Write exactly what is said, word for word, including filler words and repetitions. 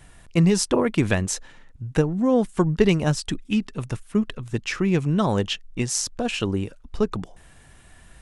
In historic events, the rule forbidding us to eat of the fruit of the tree of knowledge is specially applicable.